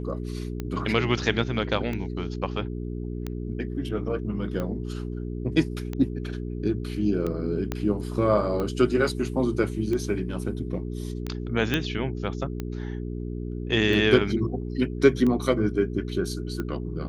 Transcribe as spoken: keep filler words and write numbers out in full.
Quoi. Donc, et moi je goûterais bien tes macarons, donc euh, c'est parfait. Écoute, je viendrai avec mes macarons. Et puis, et puis, euh, et puis on fera. Je te dirai ce que je pense de ta fusée, si elle est bien faite ou pas. Vas-y, si tu veux, on peut faire ça. Et, et peut-être, euh... qu'il, man... peut-être qu'il manquera des, des, des pièces, c'est pas grave.